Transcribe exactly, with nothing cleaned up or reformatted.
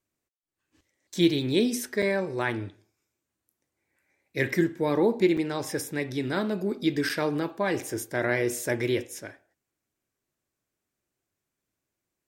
Киренейская лань. Эркюль Пуаро переминался с ноги на ногу и дышал на пальцы, стараясь согреться.